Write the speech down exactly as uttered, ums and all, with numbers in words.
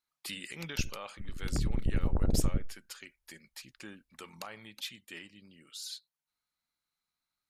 Die englischsprachige Version ihrer Webseite trägt den Titel "The Mainichi Daily News".